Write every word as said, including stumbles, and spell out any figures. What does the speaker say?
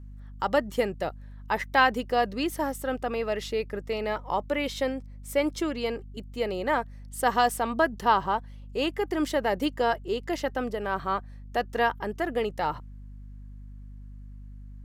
अबध्यन्त। अष्टाधिकद्विसहस्रं तमे वर्षे कृतेन आपरेशन् सेञ्चूरियन् इत्यनेन सह सम्बद्धाः एकत्रिंशदधिक एकशतं जनाः तत्र अन्तर्गणिताः।